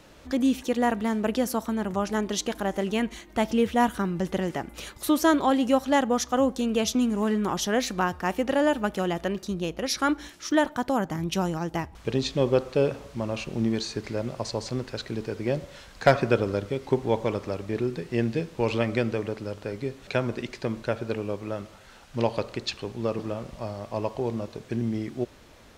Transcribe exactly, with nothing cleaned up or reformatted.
tanqidiy fikrlar bilan birga sohani rivojlantirishga qaratilgan takliflar ham bildirildi. Xususan, oliygohlar boshqaruv kengashining rolini oshirish va kafedralar vakolatini kengaytirish ham shular qatoridan joy oldi. Birinchi navbatda mana shu universitetlarning asosini tashkil etadigan kafedralarga ko'p vakolatlar berildi. Endi rivojlangan davlatlardagi kamida ikkita kafedralar bilan muloqotga chiqib, ular bilan aloqa o'rnatib, ilmiy